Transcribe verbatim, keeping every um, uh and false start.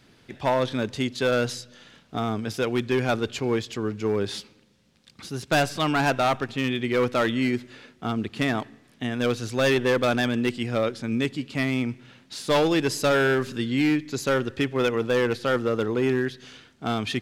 Paul is going to teach us um, is that we do have the choice to rejoice. So this past summer, I had the opportunity to go with our youth um, to camp, and there was this lady there by the name of Nikki Hucks, and Nikki came solely to serve the youth, to serve the people that were there, to serve the other leaders. Um, she